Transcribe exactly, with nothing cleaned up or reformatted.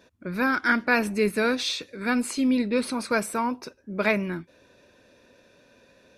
vingt impasse des Oches, vingt-six mille deux cent soixante Brennes